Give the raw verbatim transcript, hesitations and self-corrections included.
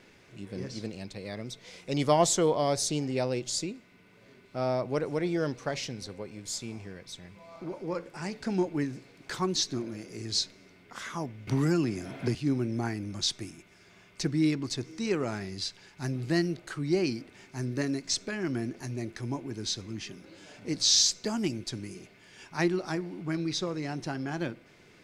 even yes. even anti-atoms. And you've also uh, seen the L H C. Uh, what, what are your impressions of what you've seen here at CERN? What, what I come up with constantly is how brilliant the human mind must be to be able to theorize and then create and then experiment and then come up with a solution. It's stunning to me. I, I, when we saw the antimatter